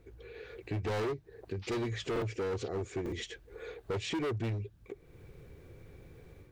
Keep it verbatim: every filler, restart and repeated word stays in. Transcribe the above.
Today, the Getting Stone store is unfinished, but should have been